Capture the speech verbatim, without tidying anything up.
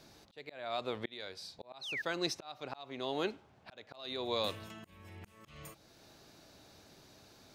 Check out our other videos or ask the friendly staff at Harvey Norman how to colour your world.